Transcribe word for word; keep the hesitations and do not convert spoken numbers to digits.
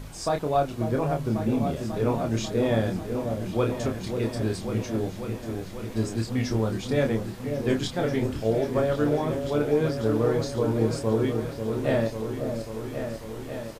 psychologically, they don't have the meme yet. They don't understand what it took to get to this mutual, this, this mutual understanding. They're just kind of being told by everyone what it is. They're learning slowly and slowly. And,